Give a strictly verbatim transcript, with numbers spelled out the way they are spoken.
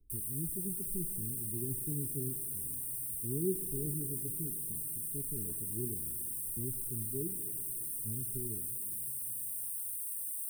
So answers into question is the Western intellectual. There is causes of deflection, separated willing, both from good and correct.